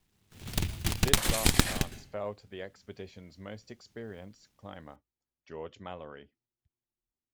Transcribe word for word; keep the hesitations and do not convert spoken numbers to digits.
This last chance fell to the expedition's most experienced climber, George Mallory.